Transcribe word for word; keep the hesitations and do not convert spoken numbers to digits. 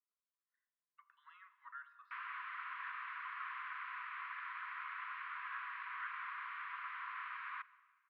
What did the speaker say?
Napoleon orders the